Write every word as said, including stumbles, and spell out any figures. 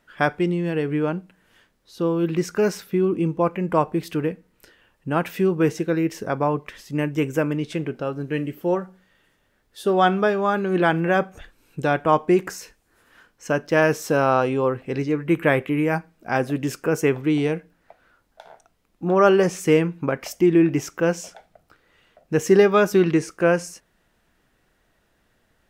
Happy New Year everyone. So we'll discuss few important topics today. Not few, basically it's about Synergy Examination twenty twenty-four. So one by one we'll unwrap the topics such as uh, your eligibility criteria, as we discuss every year. More or less same, but still we'll discuss. The syllabus we'll discuss.